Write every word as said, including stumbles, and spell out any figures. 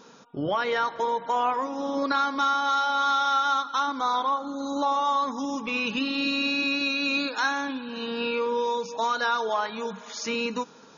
وَيَقْطَعُونَ مَا أَمَرَ اللَّهُ بِهِ أَن يُوصَلَ وَيُفْسِدُونَ